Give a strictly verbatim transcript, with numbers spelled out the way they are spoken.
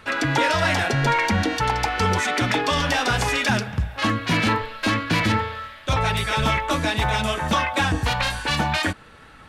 Quiero bailar, tu música me pone a vacilar. Toca Nicanor, toca Nicanor, toca.